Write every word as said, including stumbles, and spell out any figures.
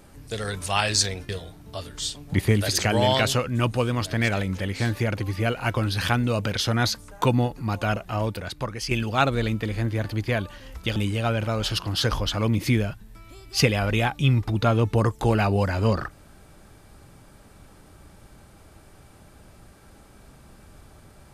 Dice el fiscal del caso, no podemos tener a la inteligencia artificial aconsejando a personas cómo matar a otras, porque si en lugar de la inteligencia artificial le llega a haber dado esos consejos al homicida, se le habría imputado por colaborador.